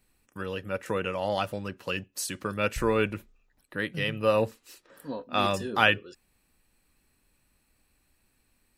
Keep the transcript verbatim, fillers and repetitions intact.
really Metroid at all. I've only played Super Metroid. Great game, though. Well, me um, too. I... It was...